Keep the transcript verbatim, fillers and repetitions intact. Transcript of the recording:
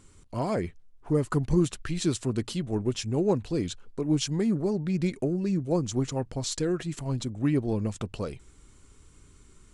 I, who have composed pieces for the keyboard which no one plays, but which may well be the only ones which our posterity finds agreeable enough to play.